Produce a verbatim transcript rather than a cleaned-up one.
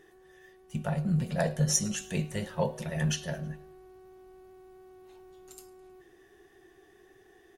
Die beiden Begleiter sind späte Hauptreihensterne.